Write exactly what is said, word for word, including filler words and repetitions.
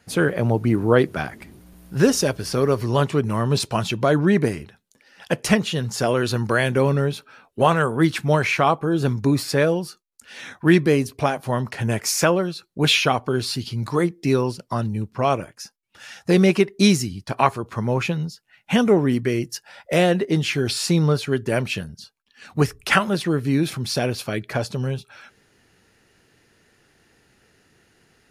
Sir, and we'll be right back. This episode of Lunch with Norm is sponsored by Rebate. Attention sellers and brand owners, want to reach more shoppers and boost sales? Rebate's platform connects sellers with shoppers seeking great deals on new products. They make it easy to offer promotions, handle rebates, and ensure seamless redemptions. With countless reviews from satisfied customers,